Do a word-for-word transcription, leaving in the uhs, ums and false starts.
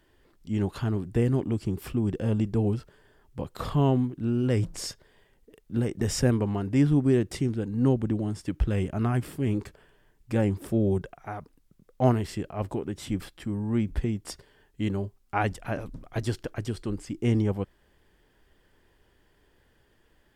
you know, kind of, they're not looking fluid early doors, but come late, late December, man, these will be the teams that nobody wants to play. And I think going forward, uh, honestly, I've got the Chiefs to repeat. You know, I, I, I just, I just don't see any of it.